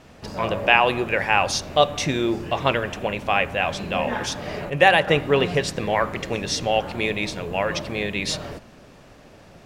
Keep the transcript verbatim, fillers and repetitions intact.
on the value of their house up to one hundred twenty-five thousand dollars. And that, I think, really hits the mark between the small communities and the large communities.